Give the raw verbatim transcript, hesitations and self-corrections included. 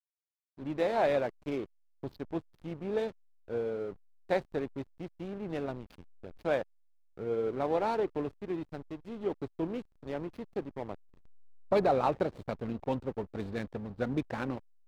l'idea era che fosse possibile eh, tessere questi fili nell'amicizia, cioè eh, lavorare con lo stile di Sant'Egidio, questo mix di amicizia e diplomazia. Poi dall'altra c'è stato l'incontro col presidente mozambicano